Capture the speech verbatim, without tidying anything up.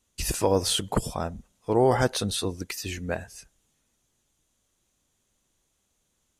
Mi teffɣeḍ seg uxxam, ṛuḥ ad tenseḍ deg tejmaɛt.